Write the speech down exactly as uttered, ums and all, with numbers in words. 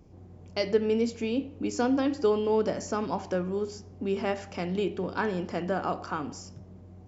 at the Ministry we sometimes don't know that some of the rules we have can lead to unintended outcomes